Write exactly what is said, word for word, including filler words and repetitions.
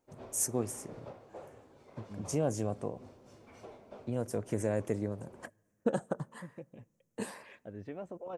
すごいっすよね。なんかじわじわと命を削られてるような。あと自分はそこま